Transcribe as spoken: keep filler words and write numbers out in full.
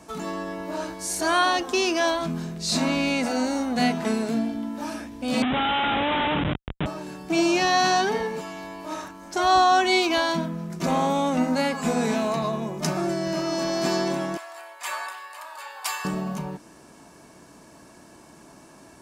先が沈んでく今見える鳥が飛んでくよ